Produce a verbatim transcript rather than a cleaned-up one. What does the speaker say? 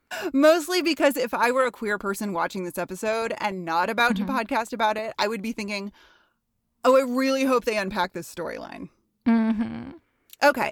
Mostly because if I were a queer person watching this episode and not about mm-hmm. to podcast about it, I would be thinking, oh, I really hope they unpack this storyline. Mm-hmm. Okay,